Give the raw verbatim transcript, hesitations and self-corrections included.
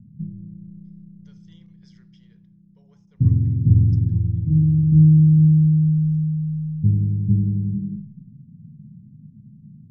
The theme is repeated, but with the broken chords accompanying the melody.